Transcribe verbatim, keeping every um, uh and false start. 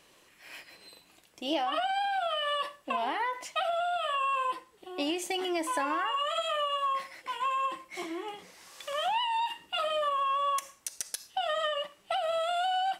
Theo? What? Are you singing a song?